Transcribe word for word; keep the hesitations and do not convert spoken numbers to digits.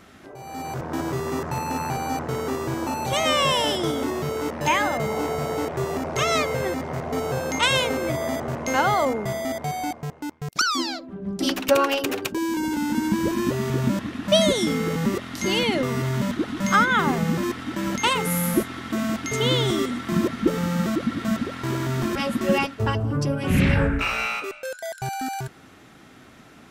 Going. B, Q, R, S, T. Press the red button to resume.